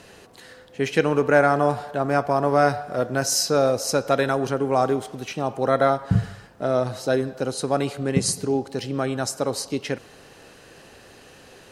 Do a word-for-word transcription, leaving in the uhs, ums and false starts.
Ještě jednou dobré ráno, dámy a pánové. Dnes se tady na Úřadu vlády uskutečnila porada zainteresovaných ministrů, kteří mají na starosti čerpání